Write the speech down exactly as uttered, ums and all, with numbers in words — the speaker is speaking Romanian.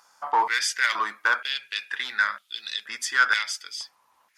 Povestea lui Pepe Petrina în ediția de astăzi.